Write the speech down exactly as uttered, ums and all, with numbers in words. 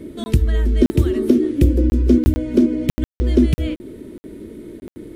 Sombras de muerte.